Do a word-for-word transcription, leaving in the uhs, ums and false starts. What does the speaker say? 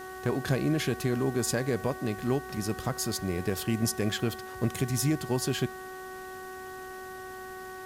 Der ukrainische Theologe Sergei Botnik lobt diese Praxisnähe der Friedensdenkschrift und kritisiert russische